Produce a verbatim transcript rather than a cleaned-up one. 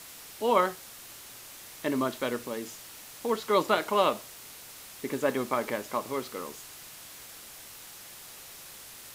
Or, in a much better place, horse girls dot club. Because I do a podcast called Horse Girls.